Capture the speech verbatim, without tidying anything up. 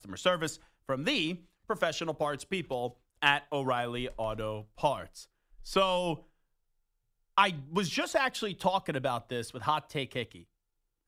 customer service from the professional parts people at O'Reilly Auto Parts. So I was just actually talking about this with Hot Take Hickey.